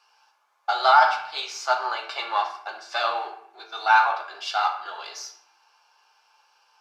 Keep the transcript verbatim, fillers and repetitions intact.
A large piece suddenly came off and fell with a loud and sharp noise.